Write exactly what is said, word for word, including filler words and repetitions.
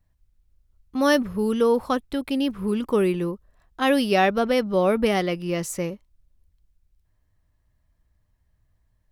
মই ভুল ঔষধটো কিনি ভুল কৰিলোঁ আৰু ইয়াৰ বাবে বৰ বেয়া লাগি আছে।